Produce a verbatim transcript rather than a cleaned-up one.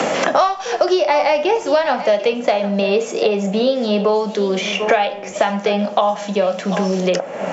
Oh, okay. I, I guess one of the things I miss is being able to strike something off your to-do list.